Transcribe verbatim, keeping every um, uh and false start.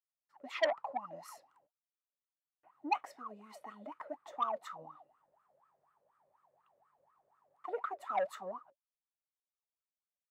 with sharp corners. Next we'll use the liquid twirl tool. The liquid twirl tool